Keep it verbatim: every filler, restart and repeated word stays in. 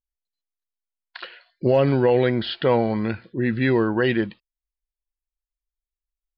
One Rolling Stone reviewer rated